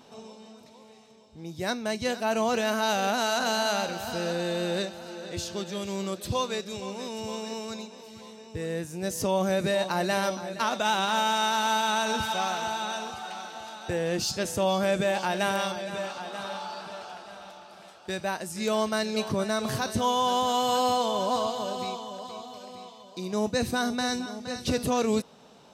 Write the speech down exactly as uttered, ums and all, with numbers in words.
میگم مگه قرار حرف عشق و جنون و تو بدونی به اذن صاحب علم ابوالفضل به عشق صاحب علم به بعضیا من میکنم خطابی اینو بفهمن که تا روز